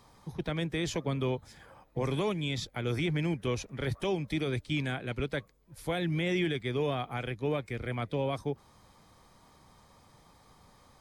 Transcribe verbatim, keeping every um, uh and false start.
Justamente eso, cuando Ordóñez a los diez minutos restó un tiro de esquina, la pelota fue al medio y le quedó a, a Recoba, que remató abajo.